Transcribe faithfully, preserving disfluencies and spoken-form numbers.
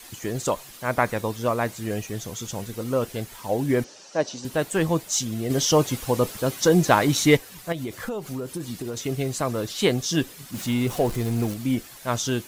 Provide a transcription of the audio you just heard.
选手。那大家都知道赖志源选手是从这个乐天桃园，那其实在最后几年的时候其实投的比较挣扎一些，那也克服了自己这个先天上的限制以及后天的努力，那是